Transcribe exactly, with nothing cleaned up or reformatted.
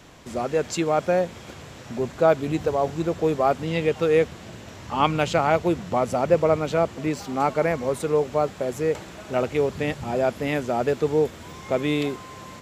ज़्यादा अच्छी बात है। गुटखा बीड़ी तंबाकू की तो कोई बात नहीं है, ये तो एक आम नशा है, कोई ज़्यादा बड़ा नशा प्लीज़ ना करें। बहुत से लोगों के पास पैसे लड़के होते हैं, आ जाते हैं ज़्यादा, तो वो कभी